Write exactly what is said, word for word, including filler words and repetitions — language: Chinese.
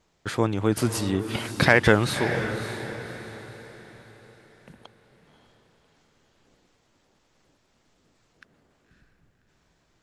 说你会自己开诊所。